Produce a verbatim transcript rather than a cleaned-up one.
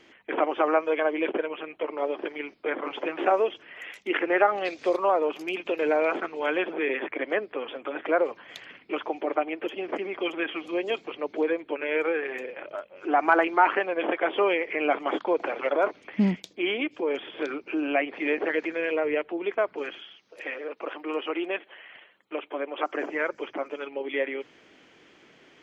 Estamos hablando de que en Avilés tenemos en torno a doce mil perros censados y generan en torno a dos mil toneladas anuales de excrementos. Entonces, claro, los comportamientos incívicos de sus dueños pues no pueden poner eh, la mala imagen, en este caso, en, en las mascotas, ¿verdad? Mm. Y pues la incidencia que tienen en la vía pública, pues, eh, por ejemplo, los orines los podemos apreciar pues tanto en el mobiliario